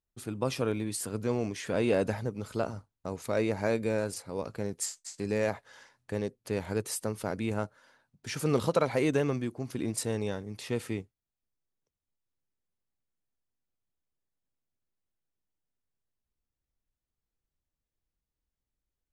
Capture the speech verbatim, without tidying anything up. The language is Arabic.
في البشر اللي بيستخدمه، مش في أي أداة احنا بنخلقها أو في أي حاجة، سواء كانت سلاح، كانت حاجة تستنفع بيها. بشوف إن الخطر الحقيقي دايما بيكون في الإنسان. يعني أنت شايف إيه؟